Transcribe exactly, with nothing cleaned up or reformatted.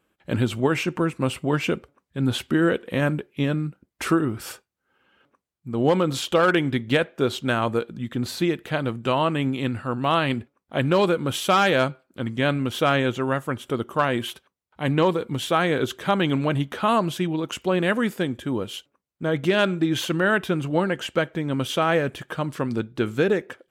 and his worshipers must worship in the Spirit and in truth. The woman's starting to get this now, that you can see it kind of dawning in her mind. I know that Messiah, and again, Messiah is a reference to the Christ, I know that Messiah is coming, and when he comes, he will explain everything to us. Now again, these Samaritans weren't expecting a Messiah to come from the Davidic